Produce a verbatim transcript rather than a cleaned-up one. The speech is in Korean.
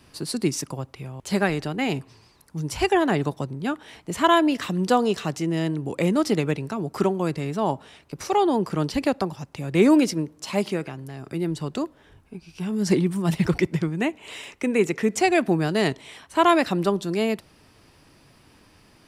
수도 있을 것 같아요. 제가 예전에 무슨 책을 하나 읽었거든요. 근데 사람이 감정이 가지는 뭐 에너지 레벨인가 뭐 그런 거에 대해서 이렇게 풀어놓은 그런 책이었던 것 같아요. 내용이 지금 잘 기억이 안 나요. 왜냐면 저도 이렇게 하면서 일부만 읽었기 때문에. 근데 이제 그 책을 보면은 사람의 감정 중에